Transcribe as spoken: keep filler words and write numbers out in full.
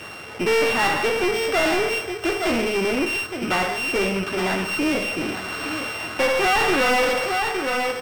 They have different spellings, different meanings, but same pronunciation. The third word, third word